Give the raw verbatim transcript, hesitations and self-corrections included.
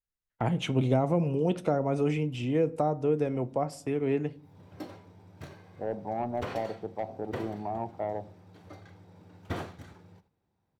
A gente brigava muito, cara, mas hoje em dia tá doido, é meu parceiro, ele. É bom, né, cara, ser parceiro do irmão, cara.